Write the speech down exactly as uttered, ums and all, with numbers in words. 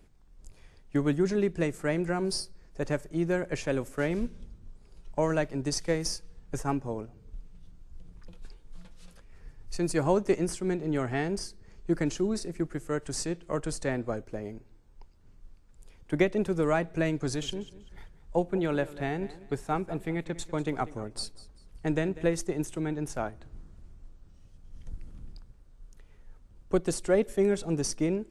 You will usually play frame drums that have either a shallow frame or, like in this case, a thumb hole. Since you hold the instrument in your hands, you can choose if you prefer to sit or to stand while playing. To get into the right playing position, open your left hand with thumb and fingertips pointing upwards, and then place the instrument inside. Put the straight fingers on the skin